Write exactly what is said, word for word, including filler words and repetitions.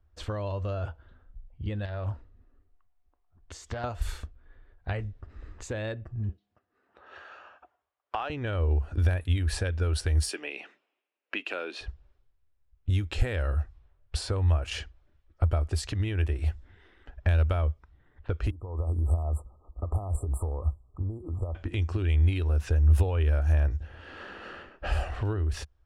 for all the, you know, stuff I said. I know that you said those things to me because you care so much about this community and about the people that you have a passion for, including Neelith and Voya and Ruth.